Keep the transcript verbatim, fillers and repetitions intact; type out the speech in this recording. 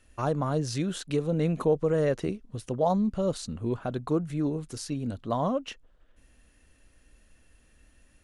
By my Zeus given incorporeity, was the one person who had a good view of the scene at large?